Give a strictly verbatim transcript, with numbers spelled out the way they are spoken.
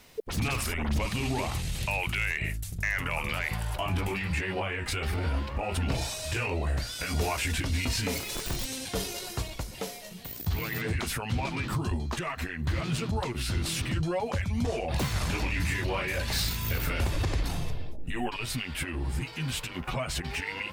Nothing but the rock all day and all night on W J Y X F M, Baltimore, Delaware, and Washington, D C Playing the hits from Motley Crue, Dokken, Guns N' Roses, Skid Row, and more. W J Y X F M. You are listening to the instant classic Jamie